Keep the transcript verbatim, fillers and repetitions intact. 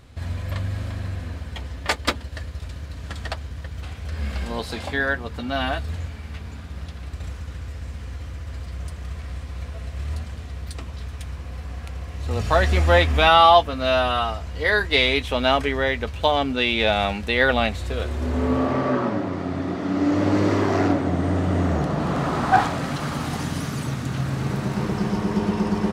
A little secured with the nut. So the parking brake valve and the air gauge will now be ready to plumb the, um, the air lines to it.